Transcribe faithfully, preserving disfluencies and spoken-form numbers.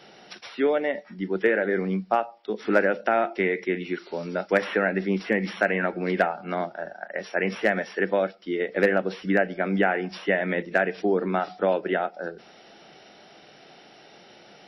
di poter avere un impatto sulla realtà che, che li circonda. Può essere una definizione di stare in una comunità, no? Eh, è stare insieme, essere forti e avere la possibilità di cambiare insieme, di dare forma propria. Eh.